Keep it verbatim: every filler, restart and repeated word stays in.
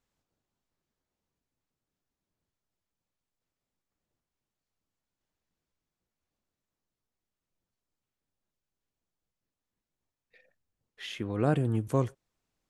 Scivolare ogni volta.